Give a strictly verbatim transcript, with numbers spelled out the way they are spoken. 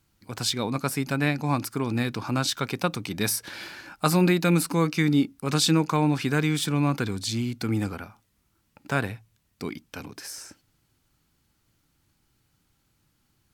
私がお腹すいたね、ご飯作ろうねと話しかけた時です。遊んでいた息子が急に私の顔の左後ろのあたりをじーっと見ながら、誰？と言ったのです。